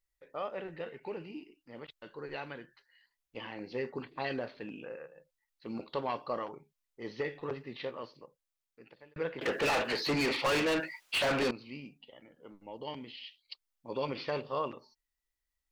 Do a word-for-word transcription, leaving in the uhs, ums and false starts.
اه الرجال الكوره دي يا باشا، الكوره دي عملت يعني زي يكون حاله في ال- في المجتمع الكروي. ازاي الكوره دي تتشال اصلا؟ انت خلي بالك، انت بتلعب السيمي فاينال، شامبيونز ليج، يعني الموضوع مش موضوع مش سهل خالص.